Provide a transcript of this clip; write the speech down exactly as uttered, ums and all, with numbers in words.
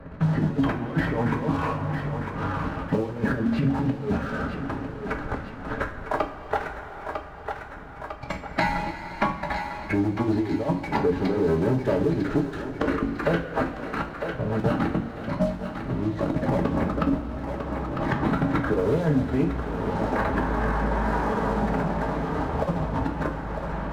我也很辛苦了。Je vous posez là, la chemin vient de parler du tout. Voilà. Oui, ça prend. Que rien ne fait.